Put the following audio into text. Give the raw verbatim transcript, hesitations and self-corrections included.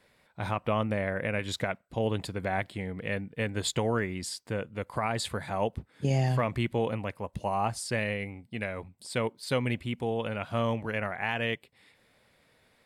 I hopped on there and I just got pulled into the vacuum, and, and the stories, the the cries for help yeah. from people in like Laplace saying, you know, so so many people in a home were in our attic.